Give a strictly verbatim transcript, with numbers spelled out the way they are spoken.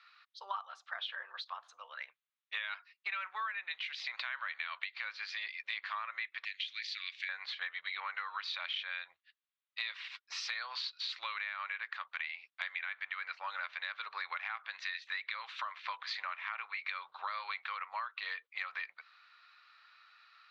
There's a lot less pressure and responsibility. Yeah. You know, and we're in an interesting time right now because as the, the economy potentially softens, maybe we go into a recession. If sales slow down at a company, I mean, I've been doing this long enough, inevitably what happens is they go from focusing on how do we go grow and go to market, you know, they